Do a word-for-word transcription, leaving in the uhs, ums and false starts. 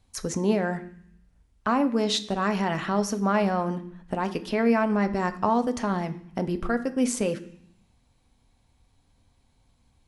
was near. I wished that I had a house of my own that I could carry on my back all the time and be perfectly safe.